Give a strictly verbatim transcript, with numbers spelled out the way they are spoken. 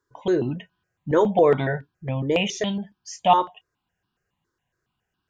include No Border, No Nation, Stop